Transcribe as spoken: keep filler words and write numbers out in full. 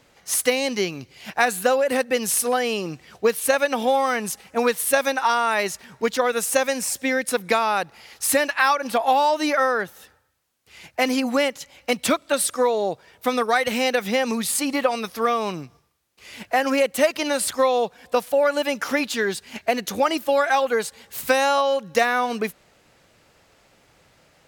standing as though it had been slain, with seven horns and with seven eyes, which are the seven spirits of God, sent out into all the earth. And he went and took the scroll from the right hand of him who's seated on the throne. And when he had taken the scroll, the four living creatures and the twenty-four elders fell down before